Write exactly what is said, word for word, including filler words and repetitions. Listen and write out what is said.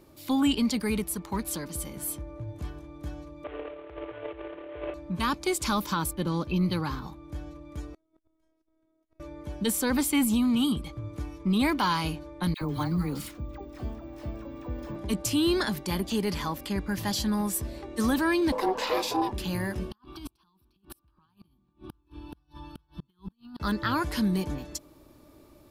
fully integrated support services. Baptist Health Hospital in Doral. The services you need, nearby, under one roof. A team of dedicated healthcare professionals delivering the compassionate care Baptist Health takes pride in. Building on our commitment